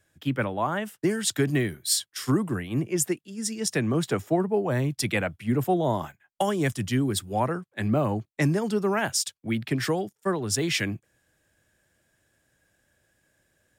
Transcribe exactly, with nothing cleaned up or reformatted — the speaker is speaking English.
Keep it alive? There's good news. TruGreen is the easiest and most affordable way to get a beautiful lawn. All you have to do is water and mow, and they'll do the rest. Weed control, fertilization.